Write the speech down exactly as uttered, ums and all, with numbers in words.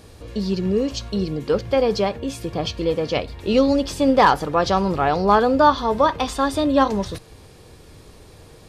iyirmi üç iyirmi dörd dərəcə isti təşkil edəcək. İyulun ikisində Azərbaycanın rayonlarında hava əsasən yağmursuz